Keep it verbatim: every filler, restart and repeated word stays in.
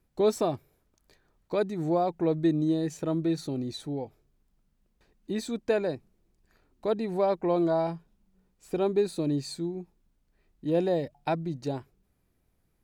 Kosa Côte d'Ivoire club beniye srambe soni suo. Isu tele Côte d'Ivoire club nga srambe soni su yele Abidjan.